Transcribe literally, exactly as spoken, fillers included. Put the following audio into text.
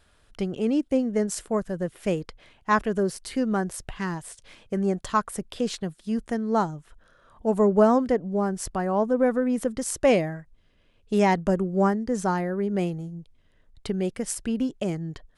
anything thenceforth of the fate after those two months passed in the intoxication of youth and love, overwhelmed at once by all the reveries of despair, he had but one desire remaining, to make a speedy end